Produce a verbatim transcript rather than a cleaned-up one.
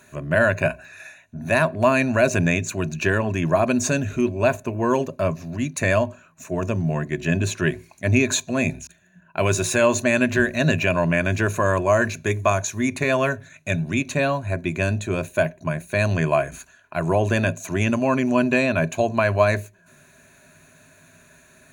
of America. That line resonates with Gerald E. Robinson, who left the world of retail for the mortgage industry. And he explains, I was a sales manager and a general manager for a large big box retailer, and retail had begun to affect my family life. I rolled in at three in the morning one day and I told my wife,